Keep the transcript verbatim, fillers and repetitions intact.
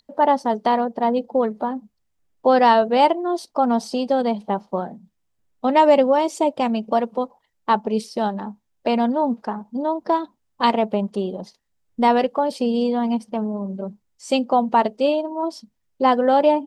para saltar otra disculpa por habernos conocido de esta forma. Una vergüenza que a mi cuerpo aprisiona, pero nunca, nunca arrepentidos de haber coincidido en este mundo, sin compartirnos la gloria